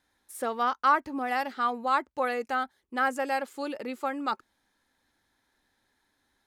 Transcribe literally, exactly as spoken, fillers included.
सवा आठ म्हळ्यार हांव वाट पळयतां नाजाल्यार फुल रिफंड माग